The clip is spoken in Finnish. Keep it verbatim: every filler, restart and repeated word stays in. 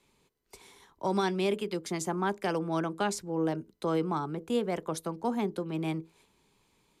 Oman merkityksensä matkailumuodon kasvulle toi maamme tieverkoston kohentuminen